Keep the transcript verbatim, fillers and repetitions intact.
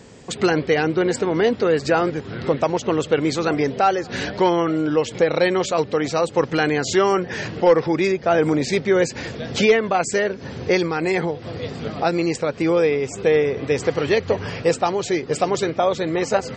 planteando en este momento es ya donde contamos con los permisos ambientales, con los terrenos autorizados por planeación, por jurídica del municipio, es quién va a hacer el manejo administrativo de este, de este proyecto. Estamos, sí, estamos sentados en mesas